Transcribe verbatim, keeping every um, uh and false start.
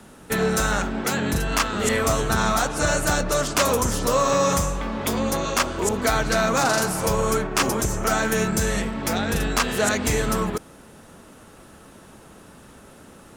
Не волноваться за то, что ушло. У каждого свой путь правильный. Закинув